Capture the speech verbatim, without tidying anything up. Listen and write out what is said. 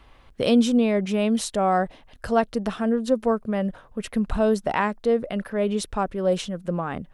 The engineer, James Starr, had collected the hundreds of workmen which composed the active and courageous population of the mine.